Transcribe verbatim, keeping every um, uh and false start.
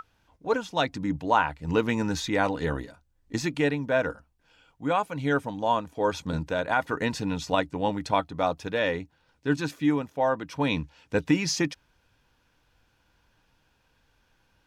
What it's like to be black and living in the Seattle area? Is it getting better? We often hear from law enforcement that after incidents like the one we talked about today, they're just few and far between, that these situations